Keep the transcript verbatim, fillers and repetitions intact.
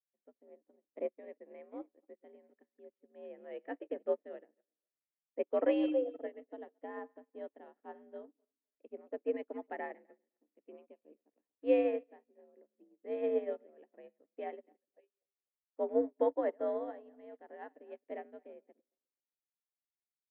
estos eventos de precio que tenemos, estoy saliendo casi ocho y media, nueve, casi que doce horas. De corrido, regreso a la casa, sigo trabajando, y que no se tiene cómo parar, entonces se tienen que revisar las piezas, luego los videos, luego las redes sociales, estoy con un poco de todo ahí medio cargada, pero ya esperando que se